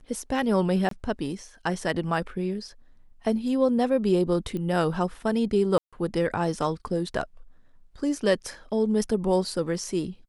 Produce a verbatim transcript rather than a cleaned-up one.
His spaniel may have puppies, I said in my prayers, and he will never be able to know how funny they look with their eyes all closed up. Please let old Mister Bolsover see